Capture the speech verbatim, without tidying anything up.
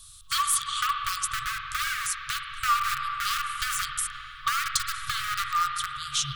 Thus it happens that our Earth's big problem in all physics are to the field of observation.